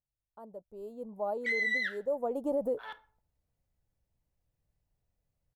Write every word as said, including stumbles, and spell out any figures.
அந்த பேயின் வாயிலிருந்து ஏதோ வழிகிறது.